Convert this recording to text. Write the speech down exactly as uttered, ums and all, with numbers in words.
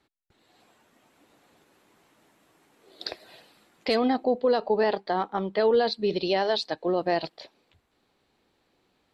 Té una cúpula coberta amb teules vidriades de color verd.